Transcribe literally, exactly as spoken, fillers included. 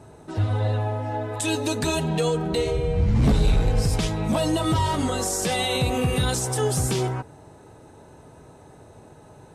To the good old days when the mama sang us to sleep.